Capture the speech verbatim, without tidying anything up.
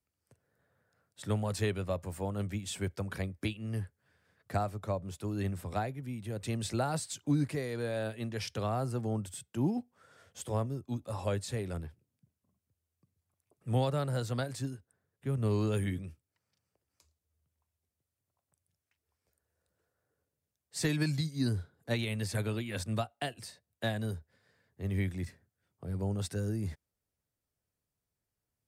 Slumretæppet var på fornem vis svøbt omkring benene. Kaffekoppen stod inden for rækkevidde, og James Lasts udgave af In der Straße wohnt du strømmede ud af højtalerne. Morderen havde som altid gjort noget ud af hyggen. Selve liget af Jane Zachariasen var alt andet end hyggeligt, og jeg vågner stadig